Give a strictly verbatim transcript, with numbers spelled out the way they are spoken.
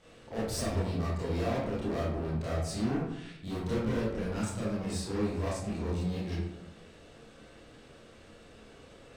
obsahový materiál pre tú argumentáciu, je dobré pre nastavenie svojich vlastných hodiniek, že